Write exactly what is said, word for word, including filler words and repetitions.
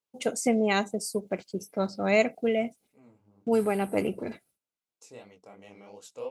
mucho, se me hace súper chistoso Hércules, Ujú. muy buena película. Sí, a mí también me gustó.